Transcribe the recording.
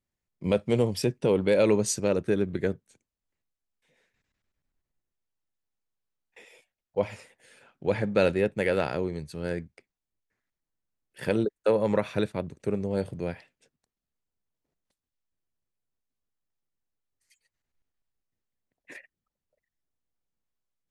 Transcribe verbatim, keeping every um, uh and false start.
مات منهم ستة والباقي قالوا بس بقى لا تقلب بجد. واحد واحد بلدياتنا جدع قوي من سوهاج، خلي التوأم راح حلف على الدكتور ان هو ياخد واحد.